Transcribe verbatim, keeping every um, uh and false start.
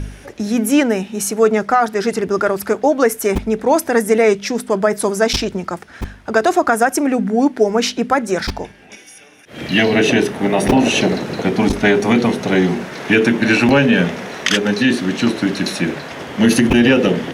Едины. И сегодня каждый житель Белгородской области не просто разделяет чувства бойцов-защитников, а готов оказать им любую помощь и поддержку. Я обращаюсь к военнослужащим, которые стоят в этом строю. И это переживание, я надеюсь, вы чувствуете все. Мы всегда рядом.